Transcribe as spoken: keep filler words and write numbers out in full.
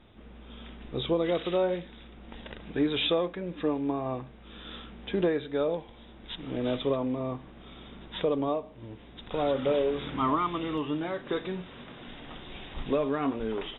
That's what I got today. These are soaking from uh, two days ago, and that's what I'm uh, cut them up and flour doughs. My ramen noodles in there cooking. Love ramen noodles.